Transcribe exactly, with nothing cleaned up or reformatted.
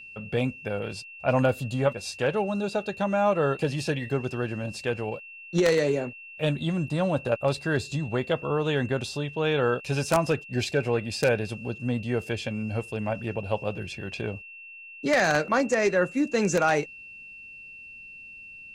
bank those. I don't know if you, do you have a schedule when those have to come out, or because you said you're good with the regimented schedule? Yeah, yeah, yeah. And even dealing with that, I was curious, do you wake up earlier and go to sleep late? Or because it sounds like your schedule, like you said, is what made you efficient and hopefully might be able to help others here too. Yeah, my day, there are a few things that I